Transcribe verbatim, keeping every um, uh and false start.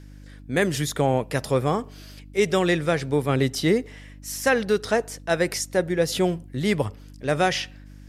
même jusqu'en quatre-vingts. Et dans l'élevage bovin laitier, salle de traite avec stabulation libre. La vache